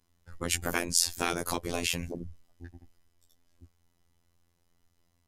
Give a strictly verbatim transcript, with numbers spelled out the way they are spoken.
which prevents further copulation.